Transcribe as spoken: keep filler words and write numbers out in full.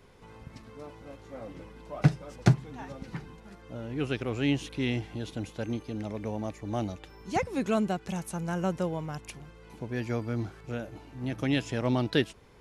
Józef Rożyński, jestem sternikiem na lodołamaczu Manat. Jak wygląda praca na lodołamaczu? Powiedziałbym, że niekoniecznie romantyczna.